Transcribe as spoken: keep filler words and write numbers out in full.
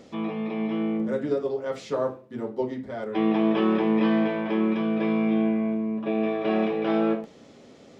And I do that little F sharp, you know, boogie pattern.